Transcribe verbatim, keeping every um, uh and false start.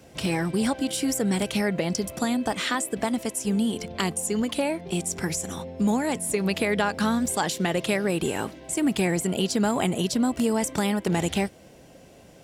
Care, we help you choose a Medicare Advantage plan that has the benefits you need. At SummaCare, it's personal. More at summacare.com slash Medicare Radio. SummaCare is an H M O and H M O P O S plan with the Medicare